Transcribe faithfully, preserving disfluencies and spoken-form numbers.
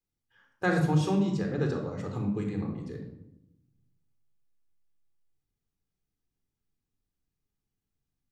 但是从兄弟姐妹的角度来说，他们不一定能理解你。